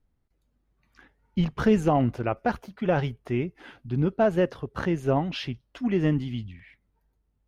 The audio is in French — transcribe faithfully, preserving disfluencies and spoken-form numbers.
Il présente la particularité de ne pas être présent chez tous les individus.